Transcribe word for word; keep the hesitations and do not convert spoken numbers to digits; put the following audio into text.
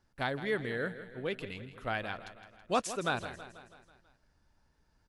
Geirirmir, awakening, cried out, "What's the matter?"